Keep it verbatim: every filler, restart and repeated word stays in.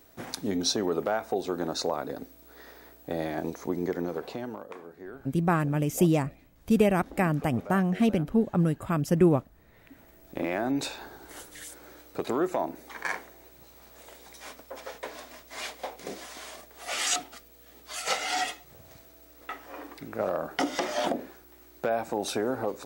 You can see where the baffles are going to slide in. And if we can get another camera over here. ที่บาลมาเลเซียที่ได้รับการแต่งตั้งให้เป็นผู้อำนวยความสะดวก And put the roof on. Got our baffles here, hopefully.